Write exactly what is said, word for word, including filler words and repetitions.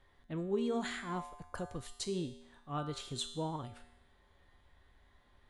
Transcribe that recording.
and we'll have a cup of tea, added his wife.